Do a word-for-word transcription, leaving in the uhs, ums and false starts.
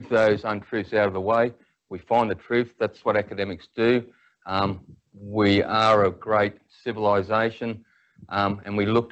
those untruths out of the way. We find the truth. That's what academics do. Um, we are a great civilization, um, and we look